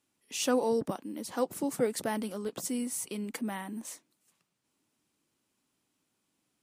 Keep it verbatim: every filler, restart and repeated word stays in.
Show All button is helpful for expanding ellipses in commands.